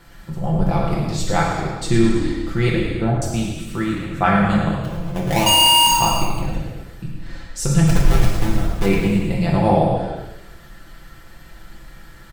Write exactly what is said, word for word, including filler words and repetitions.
one without getting distracted. Two, create a stress-free environment like a walk, coffee together. Sometimes they don't say anything at all,